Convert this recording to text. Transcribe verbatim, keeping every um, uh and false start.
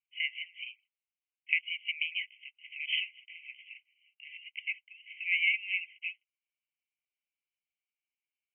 Все дети, хотите меняться и совершенствоваться, осуществив по своей воинству.